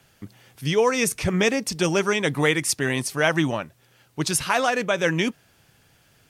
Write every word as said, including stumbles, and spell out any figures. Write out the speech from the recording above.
Vuori is committed to delivering a great experience for everyone, which is highlighted by their new